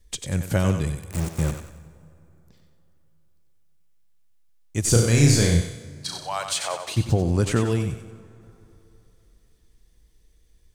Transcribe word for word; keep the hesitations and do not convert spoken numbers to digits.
and founding in Him. It's amazing to watch how people literally